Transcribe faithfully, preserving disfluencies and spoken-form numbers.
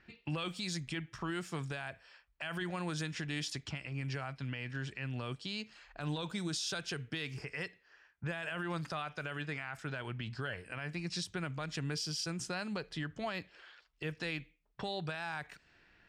Loki's a good proof of that. Everyone was introduced to Kang and Jonathan Majors in Loki, and Loki was such a big hit that everyone thought that everything after that would be great. And I think it's just been a bunch of misses since then. But to your point, if they pull back